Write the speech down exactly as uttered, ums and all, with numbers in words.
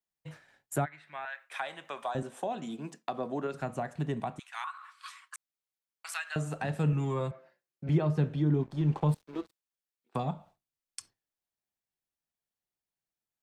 sage ich mal, keine Beweise vorliegend, aber wo du das gerade sagst mit dem Vatikan, kann es sein, dass es einfach nur wie aus der Biologie ein Kosten-Nutzen war.